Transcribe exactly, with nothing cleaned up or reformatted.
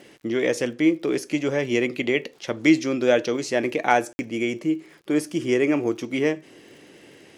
जो S L P, तो इसकी जो है हियरिंग की डेट छब्बीस जून दो हज़ार चौबीस यानी कि आज की दी गई थी। तो इसकी हियरिंग अब हो चुकी है।